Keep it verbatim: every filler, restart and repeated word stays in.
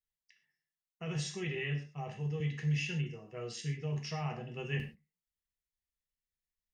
Addysgwyd ef a rhoddwyd comisiwn iddo fel swyddog trad yn y fyddin.